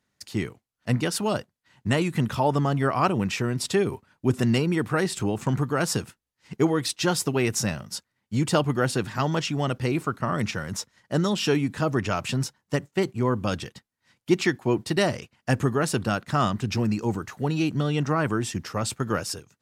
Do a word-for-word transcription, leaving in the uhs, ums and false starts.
Q. And guess what? Now you can call them on your auto insurance too with the Name Your Price tool from Progressive. It works just the way it sounds. You tell Progressive how much you want to pay for car insurance, and they'll show you coverage options that fit your budget. Get your quote today at Progressive dot com to join the over twenty-eight million drivers who trust Progressive.